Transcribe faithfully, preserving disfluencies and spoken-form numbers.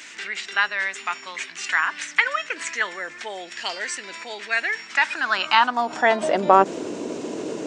ruched leathers, buckles, and straps. And we can still wear bold colors in the cold weather. Definitely animal prints embossed.